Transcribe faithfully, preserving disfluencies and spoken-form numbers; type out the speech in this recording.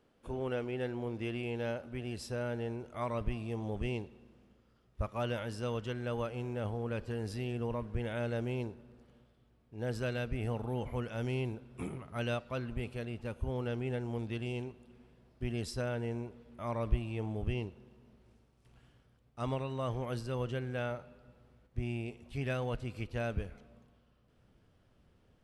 كون من المنذرين بلسان عربي مبين. فقال عز وجل: وإنه لتنزيل رب العالمين نزل به الروح الأمين على قلبك لتكون من المنذرين بلسان عربي مبين. أمر الله عز وجل بتلاوة كتابه